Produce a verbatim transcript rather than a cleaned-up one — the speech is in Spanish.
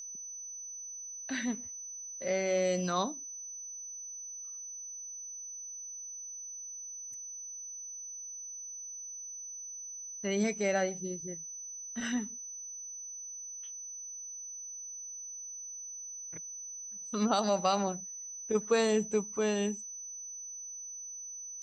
Eh, no, te dije que era difícil. Vamos, vamos. Tú puedes, tú puedes.